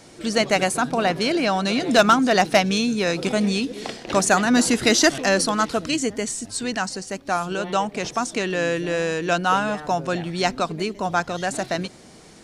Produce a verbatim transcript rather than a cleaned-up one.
Plus intéressant pour la ville et on a eu une demande de la famille euh, Grenier concernant M. Fréchette. Euh, son entreprise était située dans ce secteur-là, donc je pense que le, le, l'honneur qu'on va lui accorder ou qu'on va accorder à sa famille